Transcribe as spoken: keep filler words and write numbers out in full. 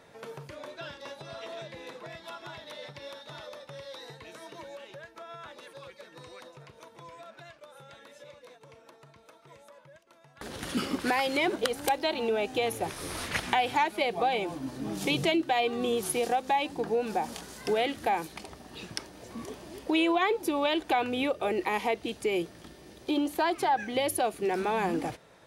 My name is Catherine Wekesa. I have a poem written by Miss Robai Kubumba. Welcome. We want to welcome you on a happy day in such a place of Namawanga.